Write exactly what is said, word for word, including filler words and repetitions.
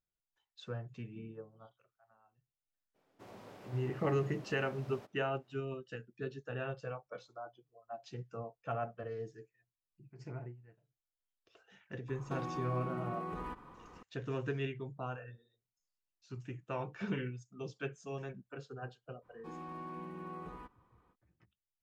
su M T V o un altro canale. Mi ricordo che c'era un doppiaggio, cioè il doppiaggio italiano c'era un personaggio con un accento calabrese che mi faceva ridere. A ripensarci ora, certe volte mi ricompare su TikTok lo spezzone del personaggio calabrese.